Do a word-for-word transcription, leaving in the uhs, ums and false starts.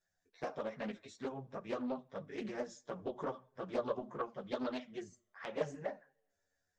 لا طب احنا نفكس لهم، طب يلا، طب اجهز، طب بكره، طب يلا بكره، طب يلا نحجز. حجزنا